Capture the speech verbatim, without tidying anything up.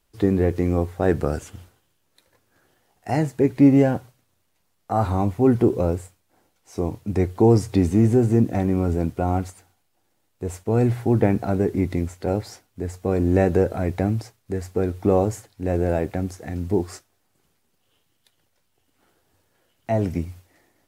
in rating of fibers. As bacteria are harmful to us, so they cause diseases in animals and plants. They spoil food and other eating stuffs. They spoil leather items. They spoil clothes, leather items and books. Algae.